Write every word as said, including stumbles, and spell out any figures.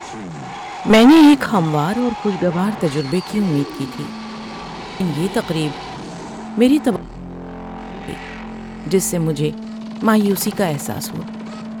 मैंने एक हमवार और खुशगवार तजुर्बे की उम्मीद की थी। ये तकरीब मेरी तब जिससे मुझे मायूसी का एहसास हुआ।